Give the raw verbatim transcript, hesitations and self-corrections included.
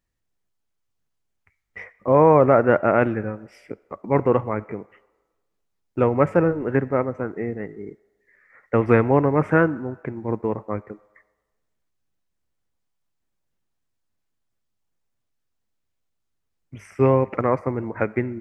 اه لا ده اقل ده، بس برضه اروح مع الجمل. لو مثلا غير بقى مثلا ايه يعني، لو زي مانا مثلا ممكن برضه اروح مع الجمل. بالظبط، انا اصلا من محبين